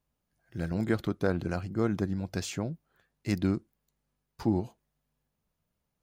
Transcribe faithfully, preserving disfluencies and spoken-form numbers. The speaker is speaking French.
La longueur totale de la rigole d'alimentation est de pour